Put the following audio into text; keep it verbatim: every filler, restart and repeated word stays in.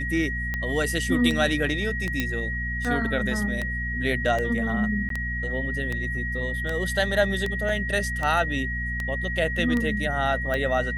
थी, वो ऐसे शूटिंग वाली घड़ी नहीं होती थी जो शूट करते इसमें ब्लेड डाल के, हाँ तो वो मुझे मिली थी। तो उसमें उस टाइम मेरा म्यूजिक में थोड़ा इंटरेस्ट था भी, बहुत लोग कहते भी थे कि हाँ तुम्हारी आवाज